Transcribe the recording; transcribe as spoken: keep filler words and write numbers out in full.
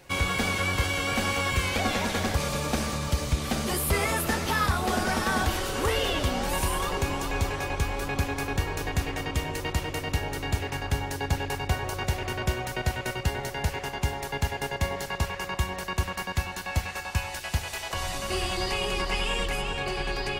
Believe